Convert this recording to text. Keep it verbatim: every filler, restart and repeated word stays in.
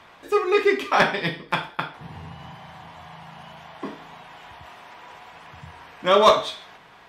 Let's have a look again. Now watch.